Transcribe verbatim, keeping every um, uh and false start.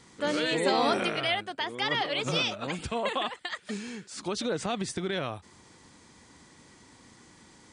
本当にそう思ってくれると助かる。嬉しい。本当少しぐらいサービスしてくれや。